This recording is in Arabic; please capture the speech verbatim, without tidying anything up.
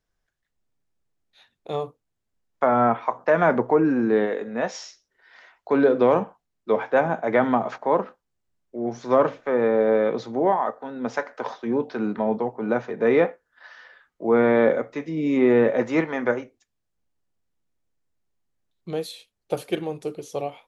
اه. فهجتمع بكل الناس، كل إدارة لوحدها، أجمع أفكار، وفي ظرف آه، أسبوع أكون مسكت خيوط الموضوع كلها في إيديا، وابتدي أدير من بعيد. ماشي، تفكير منطقي الصراحة.